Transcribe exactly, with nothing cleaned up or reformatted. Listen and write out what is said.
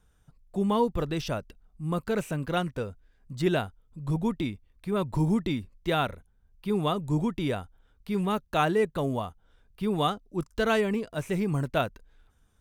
कुमाऊँ प्रदेशात, मकर संक्रांत, जिला घुगुटी किंवा घुघुटी त्यार किंवा घुघुटिया किंवा काले कौवा किंवा उत्तरायणी असेही म्हणतात.